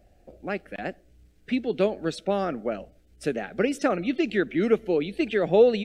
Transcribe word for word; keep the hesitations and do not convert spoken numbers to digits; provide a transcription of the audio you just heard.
like that. People don't respond well to that. But he's telling them, you think you're beautiful, you think you're holy,